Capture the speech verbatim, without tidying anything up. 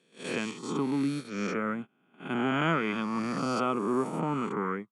and still believes in Jerry, and will marry him when he comes out of the reformatory.